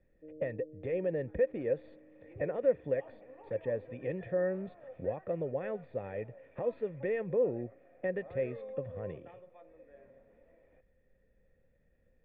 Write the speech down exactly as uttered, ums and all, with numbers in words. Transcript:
and Damon and Pythias, and other flicks such as The Interns, Walk on the Wild Side, House of Bamboo, and A Taste of Honey.